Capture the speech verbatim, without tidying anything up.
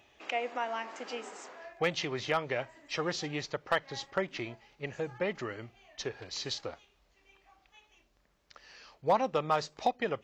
gave my life to Jesus. When she was younger, Charissa used to practice preaching in her bedroom to her sister. One of the most popular